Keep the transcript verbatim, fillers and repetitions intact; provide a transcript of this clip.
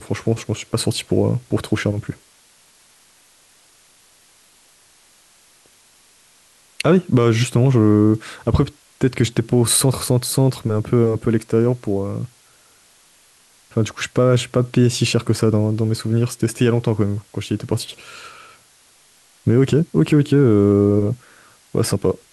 franchement, je m'en suis pas sorti pour, euh, pour trop cher non plus. Ah oui, bah justement, je... Après, peut-être que j'étais pas au centre, centre, centre, mais un peu, un peu à l'extérieur pour... euh, Enfin, du coup, je n'ai pas, j'ai pas payé si cher que ça dans, dans mes souvenirs. C'était c'était il y a longtemps quand même, quand j'y étais parti. Mais ok, ok, ok. Euh... Ouais, sympa.